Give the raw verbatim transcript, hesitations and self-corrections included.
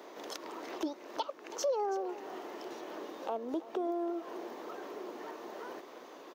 Pikachu and Miku.